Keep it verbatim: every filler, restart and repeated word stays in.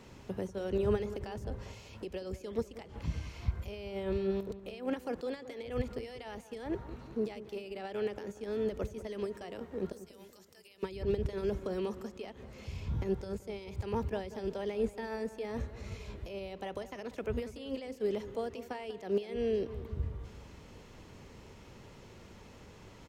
profesor Newman en este caso, y producción musical. Eh, es una fortuna tener un estudio de grabación, ya que grabar una canción de por sí sale muy caro, entonces es un costo que mayormente no los podemos costear. Entonces estamos aprovechando todas las instancias eh, para poder sacar nuestro propio single, subirlo a Spotify y también